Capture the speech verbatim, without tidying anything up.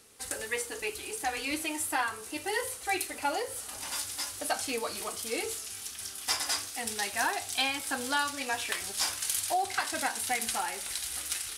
Put the rest of the veggies. So we're using some peppers, three different colours. It's up to you what you want to use. And they go. And some lovely mushrooms, all cut to about the same size.